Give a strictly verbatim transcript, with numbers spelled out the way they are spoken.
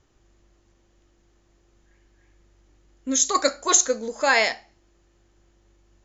ну что как кошка глухая